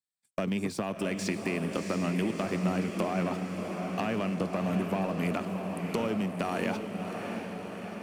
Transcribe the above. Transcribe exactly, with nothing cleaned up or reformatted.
tai mihin Salt Lake Cityin, niin, tota, noin, niin Utahin naiset on aivan, aivan tota, noin, valmiina toimintaan ja